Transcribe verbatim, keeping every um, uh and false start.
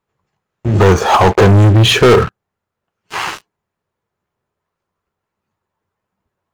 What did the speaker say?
But how can you be sure?